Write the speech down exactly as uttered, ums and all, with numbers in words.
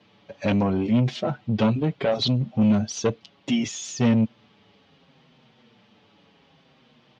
hemolinfa, donde causan una septicemia.